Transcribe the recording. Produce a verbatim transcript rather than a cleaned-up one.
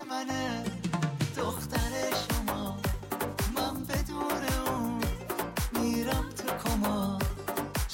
منه دختر شما، من بدون اون میرم تو کما.